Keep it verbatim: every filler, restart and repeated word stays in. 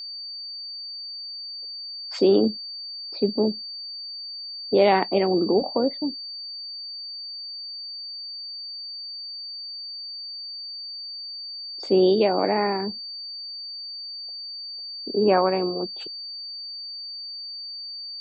Sí, sí, pues. Y era, era un lujo eso. Sí, y ahora, y ahora hay mucho.